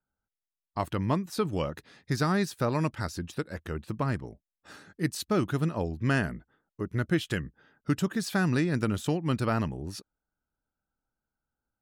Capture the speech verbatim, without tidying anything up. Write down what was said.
After months of work, his eyes fell on a passage that echoed the Bible. It spoke of an old man, Utnapishtim, who took his family and an assortment of animals